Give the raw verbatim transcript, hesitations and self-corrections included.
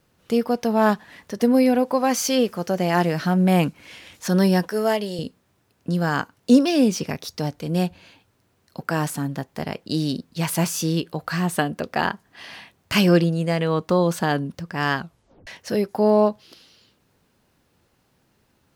っていうことはとても喜ばしいことである反面、その役割にはイメージがきっとあってね、お母さんだったらいい優しいお母さんとか、頼りになるお父さんとか、そういうこう